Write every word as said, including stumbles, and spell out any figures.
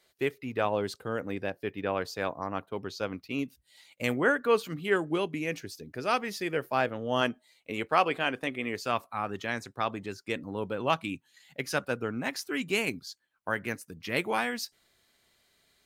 fifty dollars currently, that fifty dollars sale on October seventeenth. And where it goes from here will be interesting because obviously they're five and one, and you're probably kind of thinking to yourself, ah, the Giants are probably just getting a little bit lucky, except that their next three games are against the Jaguars,